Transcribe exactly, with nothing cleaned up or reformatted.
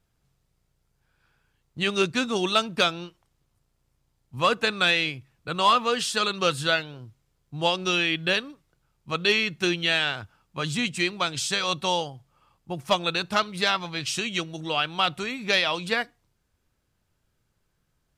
Nhiều người cứ ngủ lân cận với tên này đã nói với Schellenberg rằng mọi người đến và đi từ nhà và di chuyển bằng xe ô tô, một phần là để tham gia vào việc sử dụng một loại ma túy gây ảo giác.